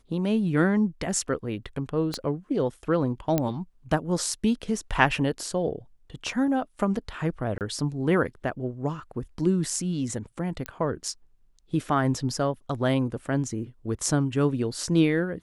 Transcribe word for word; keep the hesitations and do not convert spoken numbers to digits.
he may yearn desperately to compose a real thrilling poem that will speak his passionate soul, to churn up from the typewriter some lyric that will rock with blue seas and frantic hearts. He finds himself allaying the frenzy with some jovial sneer at